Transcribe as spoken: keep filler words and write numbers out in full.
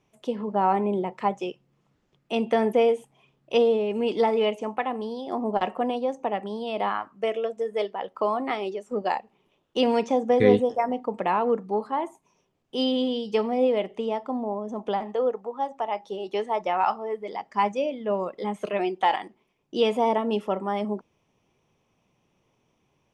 que jugaban en la calle. Entonces, eh, mi la diversión para mí, o jugar con ellos, para mí era verlos desde el balcón a ellos jugar. Y muchas veces Okey. ella me compraba burbujas, y yo me divertía como soplando burbujas para que ellos allá abajo desde la calle lo las reventaran. Y esa era mi forma de jugar.